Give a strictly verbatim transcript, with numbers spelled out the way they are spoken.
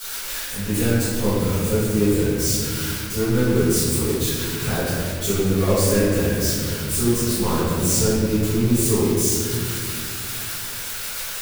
and began to ponder over the events, the remembrance of which had, during the last eight days, filled his mind with so many gloomy thoughts